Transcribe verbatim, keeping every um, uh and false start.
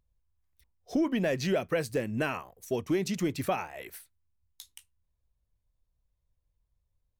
Who be Nigeria president now for twenty twenty-five?